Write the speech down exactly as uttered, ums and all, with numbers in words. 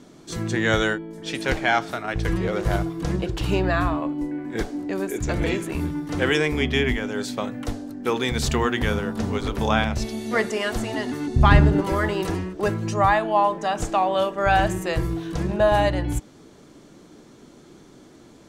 together. She took half and I took the other half. It came out. It, it was it's amazing. amazing. Everything we do together is fun. Building the store together was a blast. We're dancing at five in the morning with drywall dust all over us and mud and